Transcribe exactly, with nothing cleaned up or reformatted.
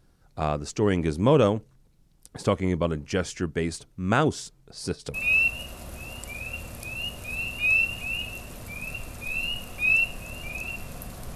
Uh, the story in Gizmodo is talking about a gesture-based mouse system.